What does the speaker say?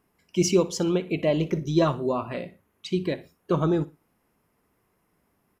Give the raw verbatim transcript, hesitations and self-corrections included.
किसी ऑप्शन में इटैलिक दिया हुआ है, ठीक है, तो हमें